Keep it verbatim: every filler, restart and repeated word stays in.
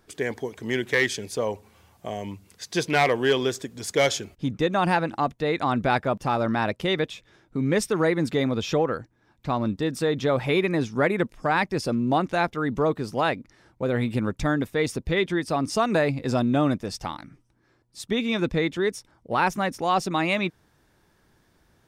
standpoint communication. So um, it's just not a realistic discussion. He did not have an update on backup Tyler Matakevich, who missed the Ravens game with a shoulder. Tomlin did say Joe Hayden is ready to practice a month after he broke his leg. Whether he can return to face the Patriots on Sunday is unknown at this time. Speaking of the Patriots, last night's loss in Miami